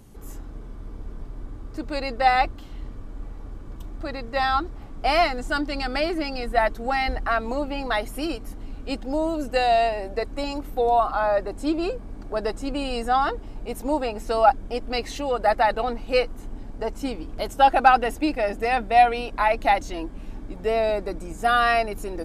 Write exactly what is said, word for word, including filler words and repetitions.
to put it back, put it down. And something amazing is that when I'm moving my seat, it moves the, the thing for uh, the T V. When the T V is on, it's moving, so it makes sure that I don't hit the T V. Let's talk about the speakers. They're very eye-catching. The, the design, it's in the